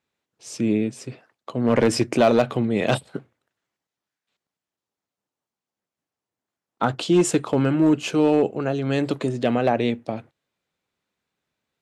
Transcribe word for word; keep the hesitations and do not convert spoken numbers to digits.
Sí, sí. Como reciclar la comida. Aquí se come mucho un alimento que se llama la arepa.